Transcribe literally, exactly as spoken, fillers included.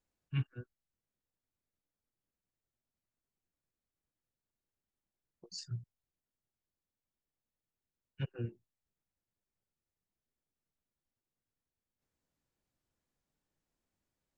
Uhum. Nossa. Uhum.